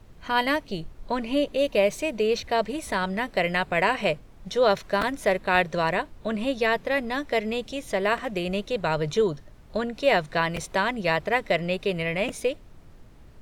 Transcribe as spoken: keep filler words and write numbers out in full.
हालांकि, उन्हें एक ऐसे देश का भी सामना करना पड़ा है, जो अफ़गान सरकार द्वारा उन्हें यात्रा न करने की सलाह देने के बावजूद, उनके अफ़गानिस्तान यात्रा करने के निर्णय से